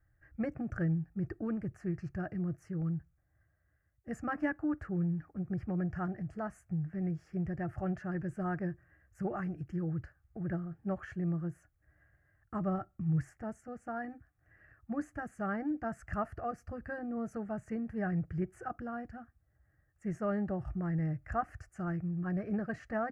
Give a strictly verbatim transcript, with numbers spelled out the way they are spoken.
mittendrin mit ungezügelter Emotion. Es mag ja gut tun und mich momentan entlasten, wenn ich hinter der Frontscheibe sage, so ein Idiot oder noch Schlimmeres. Aber muss das so sein? Muss das sein, dass Kraftausdrücke nur sowas sind wie ein Blitzableiter? Sie sollen doch meine Kraft zeigen, meine innere Stärke.